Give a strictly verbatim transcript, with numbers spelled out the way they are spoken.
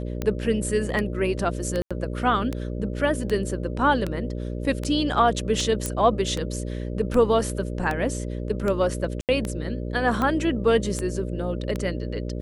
the princes and great officers of the crown, the presidents of the parliament, fifteen archbishops or bishops, the provost of Paris, the provost of tradesmen, and a hundred burgesses of note attended it.